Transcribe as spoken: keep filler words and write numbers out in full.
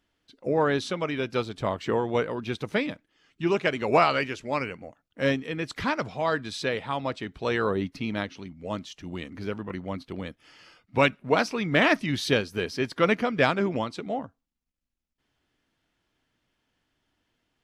or as somebody that does a talk show or what, or just a fan. You look at it and go, wow, they just wanted it more. And and it's kind of hard to say how much a player or a team actually wants to win because everybody wants to win. But Wesley Matthews says this. It's going to come down to who wants it more.